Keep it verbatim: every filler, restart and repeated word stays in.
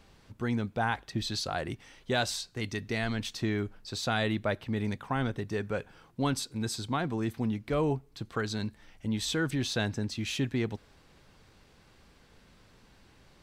bring them back to society. Yes, they did damage to society by committing the crime that they did, but once, and this is my belief, when you go to prison and you serve your sentence, you should be able